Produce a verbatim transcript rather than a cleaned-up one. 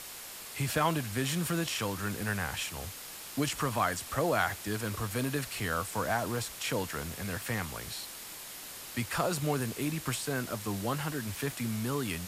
He founded Vision for the Children International, which provides proactive and preventative care for at-risk children and their families. Because more than eighty percent of the one hundred fifty million